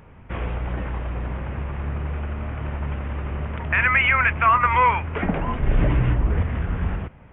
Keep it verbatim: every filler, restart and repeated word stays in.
Enemy units on the move.